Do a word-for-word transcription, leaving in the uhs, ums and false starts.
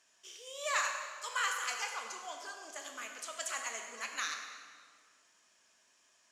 เฮียก็มาสายแค่สองชั่วโมงครึ่งมึงจะทำไมประชดประชันอะไรกูนักหนา